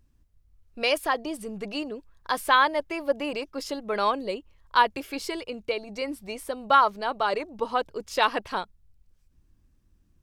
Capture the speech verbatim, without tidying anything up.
ਮੈਂ ਸਾਡੀ ਜ਼ਿੰਦਗੀ ਨੂੰ ਆਸਾਨ ਅਤੇ ਵਧੇਰੇ ਕੁਸ਼ਲ ਬਣਾਉਣ ਲਈ ਆਰਟੀਫਿਸ਼ੀਅਲ ਇੰਟੈਲੀਜੈਂਸ ਦੀ ਸੰਭਾਵਨਾ ਬਾਰੇ ਬਹੁਤ ਉਤਸ਼ਾਹਿਤ ਹਾਂ।